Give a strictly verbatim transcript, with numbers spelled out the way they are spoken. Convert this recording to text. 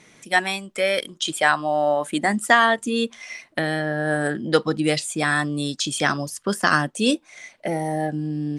Praticamente ci siamo fidanzati, ehm, dopo diversi anni ci siamo sposati, ehm